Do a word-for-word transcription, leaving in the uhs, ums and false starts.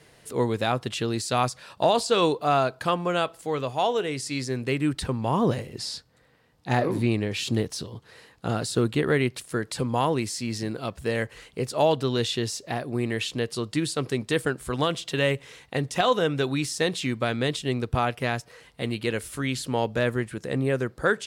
or without the chili sauce. Also, uh, coming up for the holiday season, they do tamales at oh. Wiener Schnitzel. Uh, so get ready for tamale season up there. It's all delicious at Wiener Schnitzel. Do something different for lunch today and tell them that we sent you by mentioning the podcast, and you get a free small beverage with any other purchase.